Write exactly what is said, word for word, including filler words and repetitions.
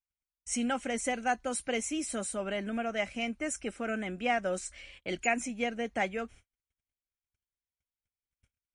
Sin ofrecer datos precisos sobre el número de agentes que fueron enviados, el canciller detalló